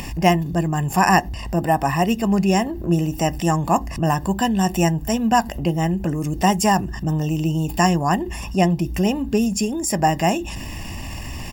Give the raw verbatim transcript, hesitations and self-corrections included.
dan bermanfaat. Beberapa hari kemudian, militer Tiongkok melakukan latihan tembak dengan peluru tajam mengelilingi Taiwan yang diklaim Beijing sebagai